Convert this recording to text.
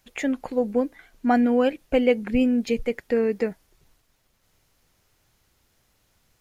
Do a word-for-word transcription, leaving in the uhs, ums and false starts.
үчүн клубун Мануэль Пеллегрини жетектөөдө.